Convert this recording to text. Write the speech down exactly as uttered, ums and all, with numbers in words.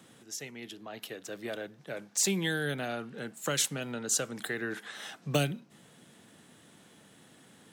The same age as my kids. I've got a, a senior and a, a freshman and a seventh grader, but